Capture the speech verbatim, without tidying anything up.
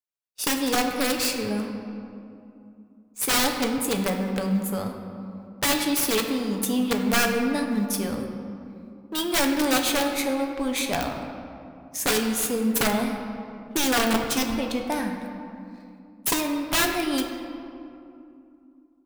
学姐要开始了。虽然很简单的动作，但是学弟已经忍耐了那么久，敏感度也上升了不少，所以现在欲望支配着大脑，简单的一